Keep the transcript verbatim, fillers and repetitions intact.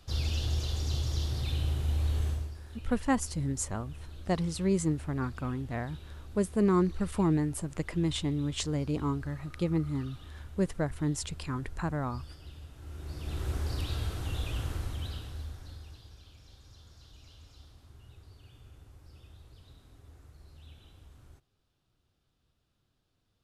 He professed to himself that his reason for not going there was the non-performance of the commission which Lady Ongar had given him with reference to Count Pateroff.